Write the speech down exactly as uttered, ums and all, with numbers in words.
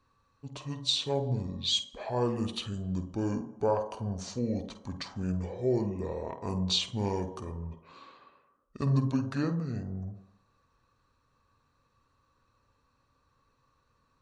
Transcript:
Look at Summers piloting the boat back and forth between Holla and Smögen. In the beginning,